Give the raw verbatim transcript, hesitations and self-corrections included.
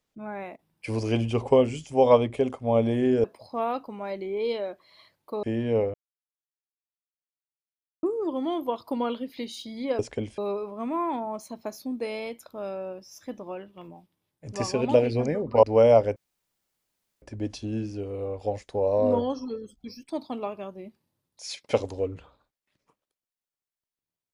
Ouais. Tu voudrais lui dire quoi? Juste voir avec elle comment elle est, euh, Pourquoi, comment elle est, euh, co- et, euh, oui, vraiment voir comment elle réfléchit, euh, ce qu'elle fait. euh, vraiment sa façon d'être, euh, ce serait drôle, vraiment. Et Voir t'essaierais de vraiment la quelqu'un raisonner ou comme pas? Ouais, arrête tes bêtises, euh, range-toi. non, je, je suis juste en train de la regarder. C'est super drôle.